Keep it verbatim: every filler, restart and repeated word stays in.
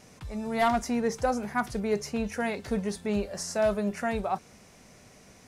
In reality, this doesn't have to be a tea tray, it could just be a serving tray, but